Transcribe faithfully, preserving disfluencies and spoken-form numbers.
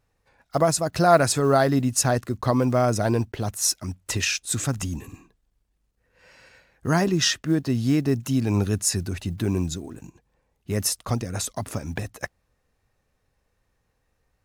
Aber es war klar, dass für Riley die Zeit gekommen war, seinen Platz am Tisch zu verdienen. Riley spürte jede Dielenritze durch die dünnen Sohlen. Jetzt konnte er das Opfer im Bett erkennen.